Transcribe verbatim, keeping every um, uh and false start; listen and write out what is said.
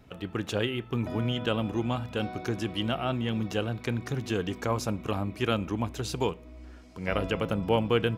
Dipercayai penghuni dalam rumah dan pekerja binaan yang menjalankan kerja di kawasan berhampiran rumah tersebut. Pengarah Jabatan Bomba dan